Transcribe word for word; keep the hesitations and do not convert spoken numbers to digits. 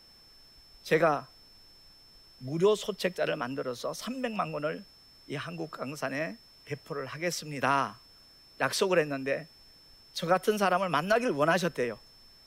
제가 무료 소책자를 만들어서 삼백만 권을 이 한국강산에 배포를 하겠습니다 약속을 했는데 저 같은 사람을 만나길 원하셨대요.